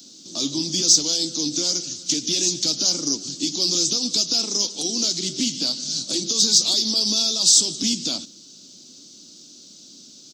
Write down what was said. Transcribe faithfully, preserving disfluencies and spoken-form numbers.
Algún día se va a encontrar que tienen catarro, y cuando les da un catarro o una gripita, entonces, ay mamá, la sopita.